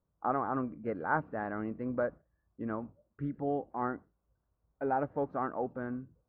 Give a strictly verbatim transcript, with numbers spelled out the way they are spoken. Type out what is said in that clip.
I don't I don't get laughed at or anything, but you know, people aren't. A lot of folks aren't open